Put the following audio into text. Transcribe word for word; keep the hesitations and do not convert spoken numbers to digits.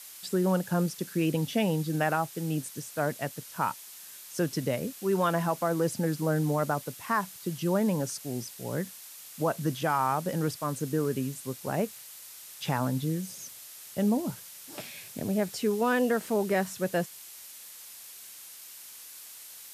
especially when it comes to creating change, and that often needs to start at the top. So today, we want to help our listeners learn more about the path to joining a school's board, what the job and responsibilities look like, challenges, and more. And we have two wonderful guests with us